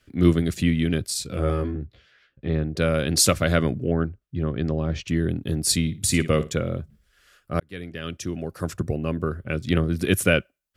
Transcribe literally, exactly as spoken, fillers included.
moving a few units um, and uh, and stuff I haven't worn, you know, in the last year, and, and see see about uh, uh, getting down to a more comfortable number. As you know, it's that